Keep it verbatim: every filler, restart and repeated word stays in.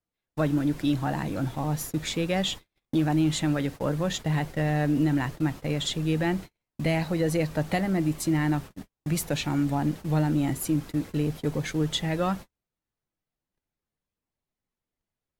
vagy mondjuk inhaláljon, ha az szükséges. Nyilván én sem vagyok orvos, tehát nem látom meg teljességében, de hogy azért a telemedicinának biztosan van valamilyen szintű létjogosultsága.